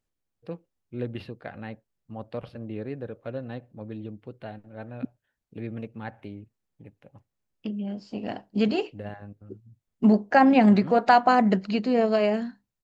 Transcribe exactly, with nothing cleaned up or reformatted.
tuh lebih suka naik motor sendiri daripada naik mobil jemputan karena lebih menikmati gitu. Iya sih Kak. Jadi Dan bukan yang di hmm, kota padat gitu ya Kak ya?